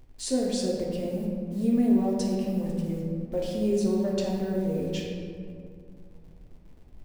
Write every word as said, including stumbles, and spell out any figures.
Sir, said the king, ye may well take him with you, but he is over tender of age.